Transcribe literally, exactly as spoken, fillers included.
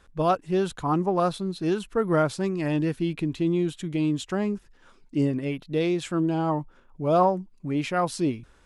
but his convalescence is progressing, and if he continues to gain strength in eight days from now, well, we shall see.